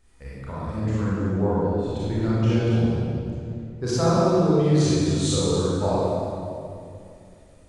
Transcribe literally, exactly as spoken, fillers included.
and upon entering the world to become gentle. The style of the music is sober and thoughtful.